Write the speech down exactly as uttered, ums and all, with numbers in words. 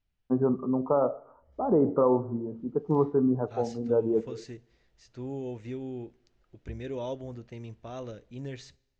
mas eu nunca parei pra ouvir. Assim, o que é que você me Ah, se tu recomendaria? fosse. Se tu ouviu o, o primeiro álbum do Tame Impala, Inner